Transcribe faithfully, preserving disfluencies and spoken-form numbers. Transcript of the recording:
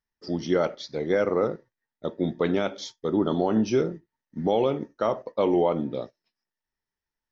Refugiats de guerra, acompanyats per una monja, volen cap a Luanda.